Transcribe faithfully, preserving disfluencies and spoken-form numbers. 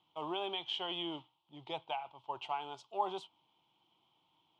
So really make sure you, you get that before trying this, or just